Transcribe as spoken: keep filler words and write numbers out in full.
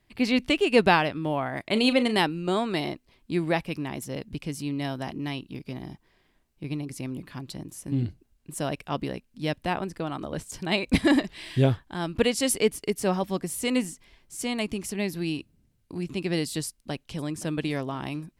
Because you're thinking about it more. And even in that moment, you recognize it because you know that night you're going to you're gonna examine your conscience. And mm. so like I'll be like, yep, that one's going on the list tonight. yeah. Um, but it's just, it's it's so helpful because sin is, sin, I think sometimes we, we think of it as just like killing somebody or lying.